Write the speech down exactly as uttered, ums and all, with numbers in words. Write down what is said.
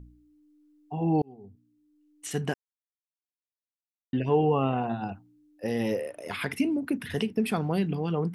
أوه! تصدق اللي هو آآ حاجتين ممكن تخلّيك تمشي على المَيّة، اللي هو لو أنت